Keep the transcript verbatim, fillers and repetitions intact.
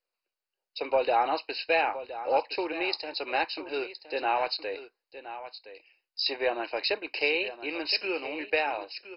som voldte Anders besvær og optog det meste af hans opmærksomhed den arbejdsdag. Serverer man for eksempel kage, inden man skyder nogen i bæret,